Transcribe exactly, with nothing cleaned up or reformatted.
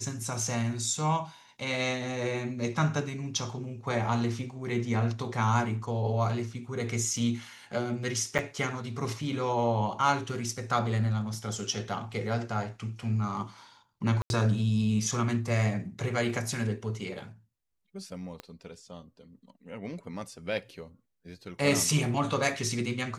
senza senso, ehm, e tanta denuncia comunque alle figure di alto carico o alle figure che si, ehm, rispecchiano di profilo alto e rispettabile nella nostra società, che in realtà è tutta una una cosa di solamente prevaricazione del potere. Questo è molto interessante. Eh, Comunque Mazza è vecchio, hai detto il Eh sì, è quaranta. molto vecchio, si vede in bianco